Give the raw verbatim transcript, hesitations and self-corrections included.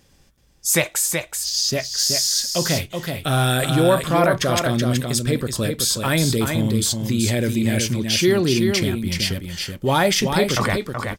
Six, six, six, six. Okay, okay. Uh, your uh, product, your Josh Gondelman, is Paperclips. I am Dave Holmes, the head of the National Cheerleading Championship. Why should Paperclips? Okay, okay.